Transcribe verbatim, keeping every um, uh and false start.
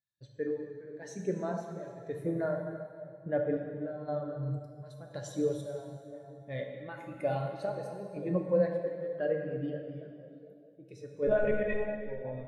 pero, pero casi que más me apetece una, una película mm, más fantasiosa, eh, mágica, ¿sabes? Algo que yo no pueda experimentar en mi día a día y que se pueda ver con,